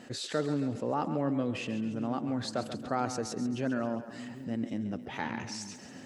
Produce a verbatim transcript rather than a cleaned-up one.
struggling with a lot more emotions and a lot more stuff to process in general than in the past.